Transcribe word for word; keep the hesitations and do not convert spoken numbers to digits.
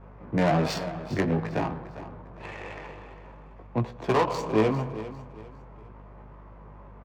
mehr als genug da. Und trotzdem